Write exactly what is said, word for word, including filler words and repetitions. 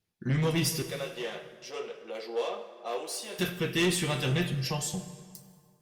L'humoriste canadien Jon Lajoie a aussi interprété sur internet une chanson.